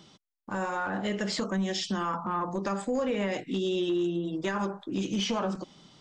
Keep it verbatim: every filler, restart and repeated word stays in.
Это все, конечно, бутафория. И я вот еще раз